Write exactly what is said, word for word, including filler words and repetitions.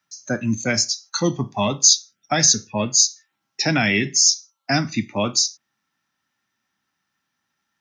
that infest copepods, isopods, tanaids, amphipods,